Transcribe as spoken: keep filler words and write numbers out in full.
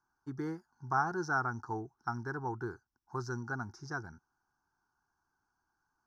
नैबे बा रोजा रांखौ लांदेरबावदो, हजों गोनांथि जागोन।